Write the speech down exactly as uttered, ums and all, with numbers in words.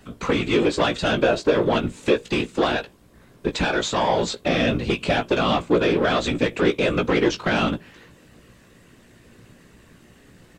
Preview his lifetime best there, one fifty flat. The Tattersalls, and he capped it off with a rousing victory in the Breeders' Crown.